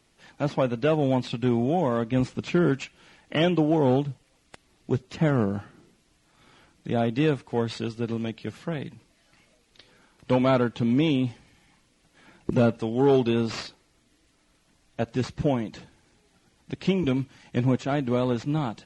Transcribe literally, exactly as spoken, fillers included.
That's why the devil wants to do war against the church and the world with terror. The idea, of course, is that it'll make you afraid. Don't matter to me that the world is at this point. The kingdom in which I dwell is not